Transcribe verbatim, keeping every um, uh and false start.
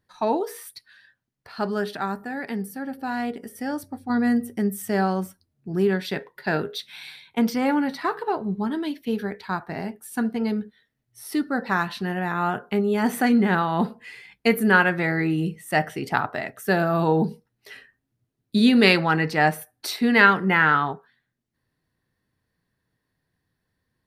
host, published author, and certified sales performance and sales leadership coach. And today I want to talk about one of my favorite topics, something I'm super passionate about. And yes, I know it's not a very sexy topic. So you may want to just tune out now.